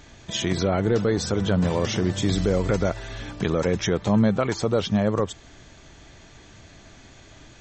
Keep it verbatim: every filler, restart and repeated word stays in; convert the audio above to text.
Iz Zagreba i Srđan Milošević iz Beograda. Bilo reči o tome da li sadašnja evropska